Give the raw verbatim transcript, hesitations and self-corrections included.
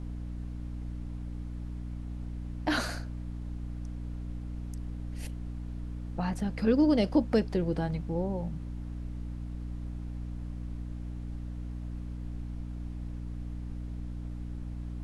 맞아. 결국은 에코백 들고 다니고.